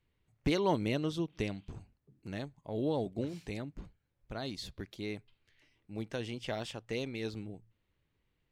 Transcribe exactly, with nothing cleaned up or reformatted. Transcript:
pelo menos o tempo, né? Ou algum tempo para isso, porque muita gente acha até mesmo